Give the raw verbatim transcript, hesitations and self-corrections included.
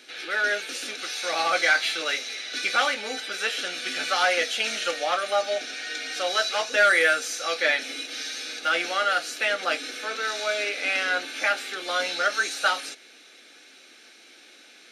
Where is the stupid frog, actually? He probably moved positions because I uh, changed the water level. So let up oh, there he is. Okay. Now you want to stand like further away and cast your line wherever he stops.